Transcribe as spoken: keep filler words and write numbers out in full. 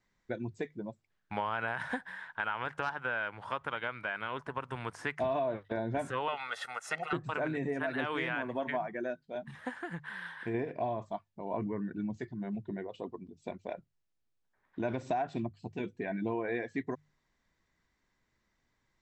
لا، موتوسيكل مثلا. ما انا انا عملت واحده مخاطره جامده يعني، انا قلت برضو موتوسيكل. اه يعني بس فاهم. هو مش موتوسيكل ممكن اكبر من تسالني هي الانسان قوي بعجلتين ولا يعني، باربع فاهم. عجلات، فاهم. ايه، اه صح، هو اكبر من الموتوسيكل، ما- ممكن ما يبقاش اكبر من الانسان فعلا. لا بس عارف انك خطرت، يعني اللي هو ايه، في